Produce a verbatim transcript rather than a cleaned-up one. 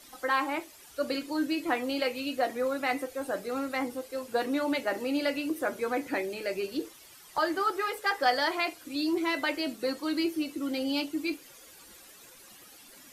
कपड़ा है तो बिल्कुल भी ठंड नहीं लगेगी। गर्मियों में पहन सकते हो, सर्दियों में पहन सकते हो। गर्मियों में गर्मी नहीं लगेगी, सर्दियों में ठंड नहीं लगेगी। ऑल्दो जो इसका कलर है क्रीम है, बट ये बिल्कुल भी सी थ्रू नहीं है, क्योंकि